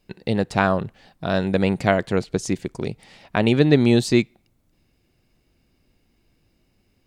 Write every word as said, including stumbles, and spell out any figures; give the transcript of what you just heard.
in a town, and the main character specifically. And even the music